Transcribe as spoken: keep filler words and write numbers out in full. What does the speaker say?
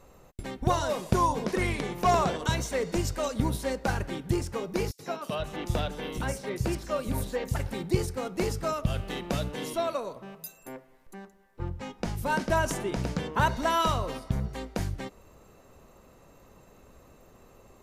One, two, three, four. I say disco, you say party. Disco, disco. Party, party. I say disco, you say party. Disco, disco. Party, party. Solo. Fantastic. Applause.